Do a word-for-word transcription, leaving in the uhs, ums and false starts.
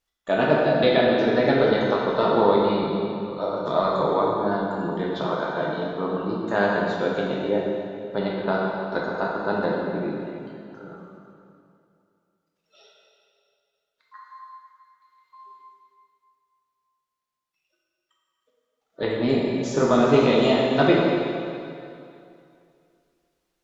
Karena kan dia kan ceritanya kan banyak ketakutan, oh ini uh, soal keuangan, kemudian soal kakaknya yang belum menikah dan sebagainya, dia banyak ketakutan dalam dirinya gitu. Eh, ini seru banget sih kayaknya, tapi